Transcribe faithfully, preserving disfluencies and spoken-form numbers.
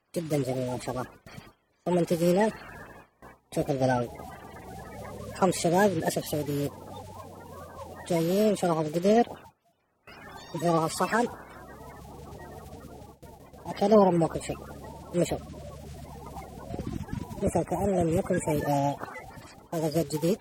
جدا جميل ما شاء الله. ثم تجي هنا شوف البلاوي، خمس شباب للأسف سعوديين جايين شرفوا القدر وشرفوا الصحن، أكلوا ورموا كل شيء، مشوا مثل كأن لم يكن شيء. هذا زيت جديد